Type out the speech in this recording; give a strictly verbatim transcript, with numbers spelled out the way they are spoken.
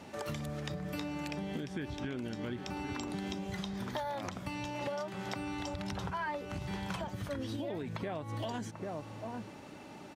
What is it you're doing there, buddy? Um, well, I cut from here. Holy cow, it's awesome. Cow, it's awesome.